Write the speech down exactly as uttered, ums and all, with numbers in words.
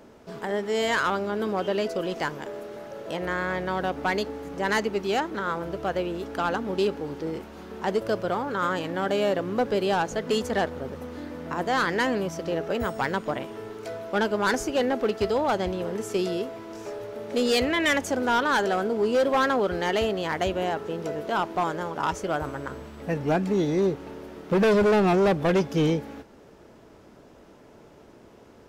அதாவது அவங்க வந்து முதலே சொல்லிட்டாங்க, ஏன்னா என்னோடய பணி ஜனாதிபதியாக நான் வந்து பதவி காலம் முடிய போகுது. அதுக்கப்புறம் நான் என்னுடைய ரொம்ப பெரிய ஆசை டீச்சராக இருக்கிறது. அதை அண்ணா யூனிவர்சிட்டியில் போய் நான் பண்ண போகிறேன். உனக்கு மனசுக்கு என்ன பிடிக்குதோ அதை நீ வந்து செய். நீ என்ன நினச்சிருந்தாலும் அதில் வந்து உயர்வான ஒரு நிலையை நீ அடைவ அப்படின்னு சொல்லிட்டு அப்பா வந்து அவங்கள ஆசீர்வாதம் பண்ணாங்க. பிள்ளைகள்லாம் நல்லா படித்து